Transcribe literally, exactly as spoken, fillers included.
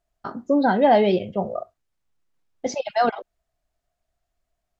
啊，增长越来越严重了，而且也没有人。